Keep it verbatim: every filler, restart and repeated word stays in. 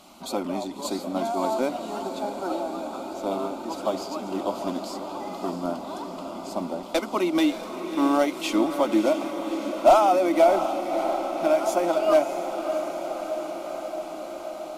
So many, as you can see from those guys there. So uh, this place is going to be off limits from uh, Sunday. Everybody meet Rachel, if I do that. Ah, there we go. Hello, say hello there.